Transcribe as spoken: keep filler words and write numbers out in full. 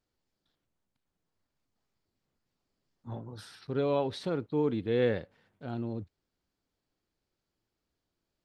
あ、それはおっしゃる通りで、あの